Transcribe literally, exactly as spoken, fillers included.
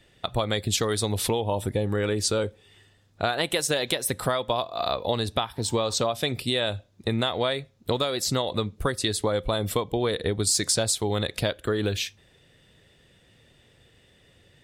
by making sure he's on the floor half the game, really. So, uh, and it gets the, it gets the crowd uh, on his back as well. So I think, yeah, in that way, although it's not the prettiest way of playing football, it, it was successful and it kept Grealish.